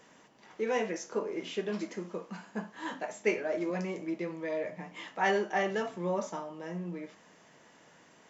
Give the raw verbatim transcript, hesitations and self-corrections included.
Even if it's cooked it shouldn't be too cooked like steak right you want it medium rare that kind but I I love raw salmon with